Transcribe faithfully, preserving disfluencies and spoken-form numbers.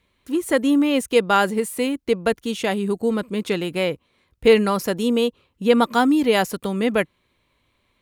ویں صدی میں اس کے بعض حصے تبت کی شاہی حکومت میں چلے گئے پھر نویں صدی میں یہ مقامی ریاستوں میں بٹ۔